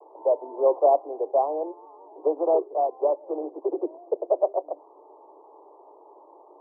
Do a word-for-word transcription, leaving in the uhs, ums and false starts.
that the real crafting battalion. Visit us at Destiny.